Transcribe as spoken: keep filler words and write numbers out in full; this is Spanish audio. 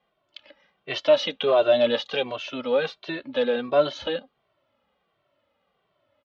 Está situada en el extremo suroeste del embalse